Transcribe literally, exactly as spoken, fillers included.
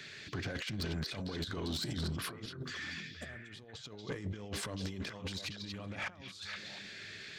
protections, and in some ways goes even further. And there's also a bill from the intelligence community on the House